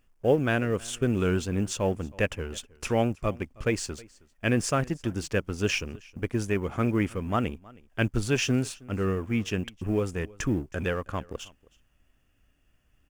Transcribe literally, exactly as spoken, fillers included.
All manner of swindlers and insolvent debtors thronged public places and incited to this deposition because they were hungry for money and positions under a regent who was their tool and their accomplice.